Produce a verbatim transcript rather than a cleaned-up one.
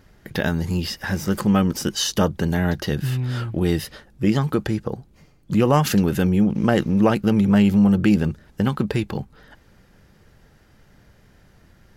and then he has little moments that stud the narrative mm. with, these aren't good people. You're laughing with them, you may like them, you may even want to be them. They're not good people.